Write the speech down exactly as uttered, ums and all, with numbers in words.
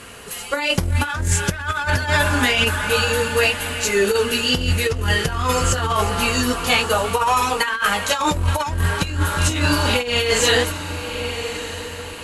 Break my stride and make me wait to leave you alone so you can go on. I don't want you to hesitate.